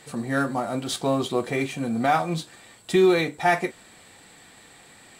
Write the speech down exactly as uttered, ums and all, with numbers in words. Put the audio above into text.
from here at my undisclosed location in the mountains to a packet